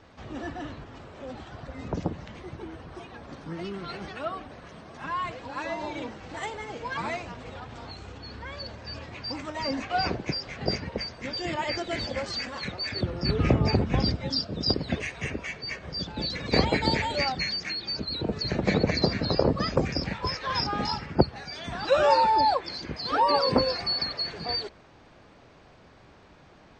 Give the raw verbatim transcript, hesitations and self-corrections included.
Này, này, này,不服来一个，有这来一个在吃的吃了。